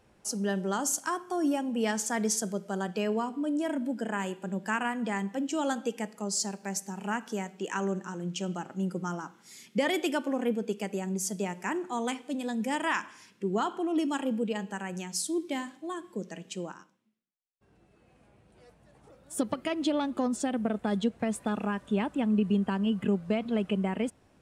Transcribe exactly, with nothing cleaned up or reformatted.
sembilan belas atau yang biasa disebut Baladewa menyerbu gerai penukaran dan penjualan tiket konser pesta rakyat di alun-alun Jember Minggu malam. Dari tiga puluh ribu tiket yang disediakan oleh penyelenggara, dua puluh lima ribu diantaranya sudah laku terjual. Sepekan jelang konser bertajuk Pesta Rakyat yang dibintangi grup band legendaris